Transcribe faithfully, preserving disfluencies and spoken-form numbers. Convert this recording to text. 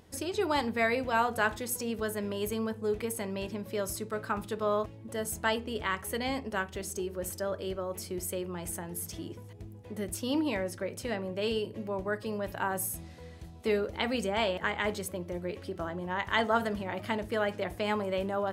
The procedure went very well. Doctor Steve was amazing with Lucas and made him feel super comfortable. Despite the accident, Doctor Steve was still able to save my son's teeth. The team here is great too. I mean, they were working with us through every day. I, I just think they're great people. I mean, I, I love them here. I kind of feel like they're family. They know us.